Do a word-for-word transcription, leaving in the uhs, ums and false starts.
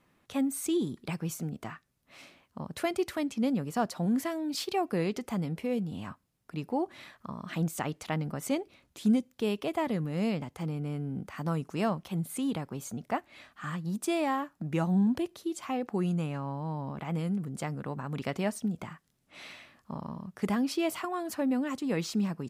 can see라고 했습니다. 어, 이천이십는 여기서 정상 시력을 뜻하는 표현이에요. 그리고 어, hindsight라는 것은 뒤늦게 깨달음을 나타내는 단어이고요. can see라고 했으니까 아 이제야 명백히 잘 보이네요 라는 문장으로 마무리가 되었습니다. 어, 그 당시의 상황 설명을 아주 열심히 하고